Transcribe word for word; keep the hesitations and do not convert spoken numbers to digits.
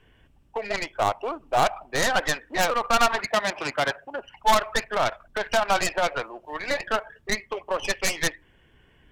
comunicatul dat de Agenția Europeană a Medicamentului, care spune foarte clar că se analizează lucrurile, că există un proces, o investiție